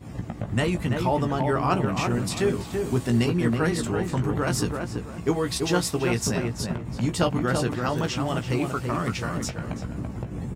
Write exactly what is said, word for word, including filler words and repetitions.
Now you can call them on your auto insurance too, with the Name Your Price tool from Progressive. It works just the way it sounds. You tell Progressive how much you want to pay for car insurance.